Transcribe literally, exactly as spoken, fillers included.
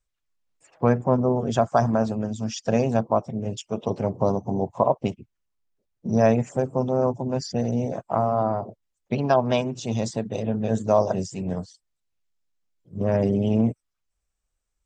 Foi quando já faz mais ou menos uns três a quatro meses que eu tô trampando como copy. E aí foi quando eu comecei a finalmente receber os meus dólarzinhos. E aí